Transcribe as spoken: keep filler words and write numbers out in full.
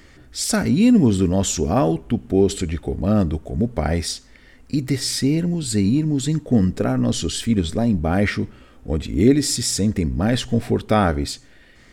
sairmos do nosso alto posto de comando como pais e descermos e irmos encontrar nossos filhos lá embaixo, onde eles se sentem mais confortáveis,